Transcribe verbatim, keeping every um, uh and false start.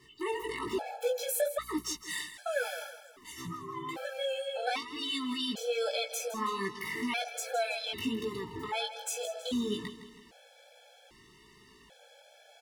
Thank you so much. Let me lead you into our crypt where you can get a bite to eat.